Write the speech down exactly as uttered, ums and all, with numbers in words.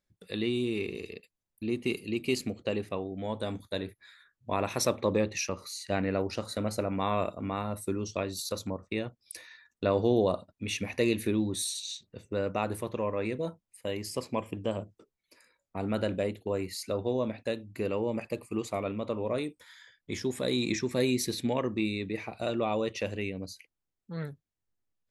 ليه ليه ت- ليه كيس مختلفة ومواضع مختلفة، وعلى حسب طبيعة الشخص. يعني لو شخص مثلا معاه معاه فلوس وعايز يستثمر فيها، لو هو مش محتاج الفلوس ف- بعد فترة قريبة فيستثمر في الذهب على المدى البعيد كويس. لو هو محتاج لو هو محتاج فلوس على المدى القريب، يشوف أي يشوف أي استثمار بي- بيحقق له عوائد شهرية مثلا.